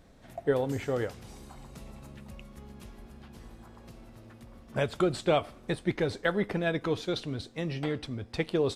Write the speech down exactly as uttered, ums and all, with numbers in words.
Here, let me show you. That's good stuff. It's because every Kinetico system is engineered to meticulous